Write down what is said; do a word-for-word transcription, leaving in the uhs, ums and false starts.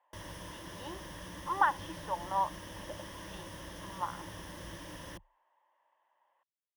Sì, ma ci sono diversi ma.